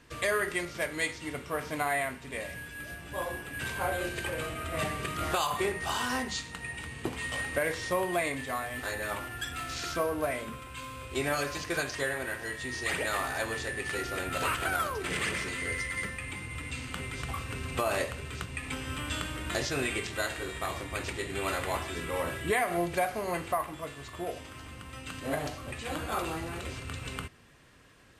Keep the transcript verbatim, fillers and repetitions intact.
Arrogance that makes me the person I am today. Well, how do you explain that? Falcon Punch! That is so lame, Johnny. I know. So lame. You know, it's just because I'm scared I'm going to hurt you, so you know, I wish I could say something, but I try not to get into secrets. But I just wanted to get you back for the Falcon Punch you gave to me when I walked through the door. Yeah, well, definitely when Falcon Punch was cool. Yeah. But you're not online, are you?